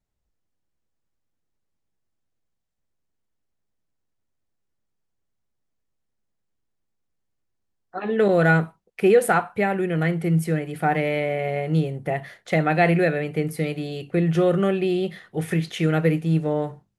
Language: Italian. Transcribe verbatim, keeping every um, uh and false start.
Allora, che io sappia, lui non ha intenzione di fare niente, cioè magari lui aveva intenzione di quel giorno lì offrirci un aperitivo